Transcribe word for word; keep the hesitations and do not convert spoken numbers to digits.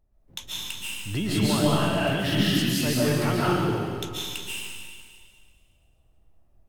This one, this is like the